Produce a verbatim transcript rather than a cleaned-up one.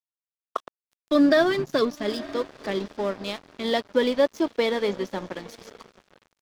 Fundado en Sausalito, California, en la actualidad se opera desde San Francisco.